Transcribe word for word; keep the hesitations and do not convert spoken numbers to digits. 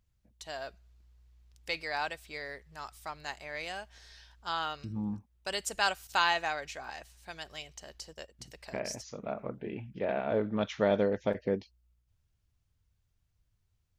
to figure out if you're not from that area. Um, hmm but it's about a five hour drive from Atlanta to the to the Okay, coast. so that would be, yeah, I would much rather if I could